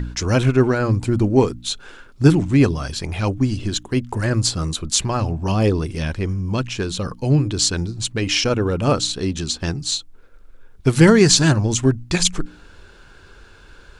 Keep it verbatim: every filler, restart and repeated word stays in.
dreaded around through the woods, little realizing how we, his great-grandsons, would smile wryly at him, much as our own descendants may shudder at us ages hence. The various animals were desperate.